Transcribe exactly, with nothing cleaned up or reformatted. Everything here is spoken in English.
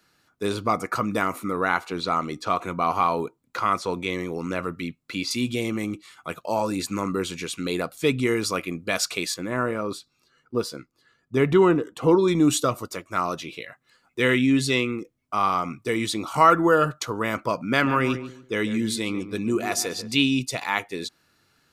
that's about to come down from the rafters on me, talking about how console gaming will never be P C gaming. Like, all these numbers are just made up figures, like in best case scenarios. Listen, they're doing totally new stuff with technology here. They're using um, they're using hardware to ramp up memory. They're, they're using, using the new S S D to act as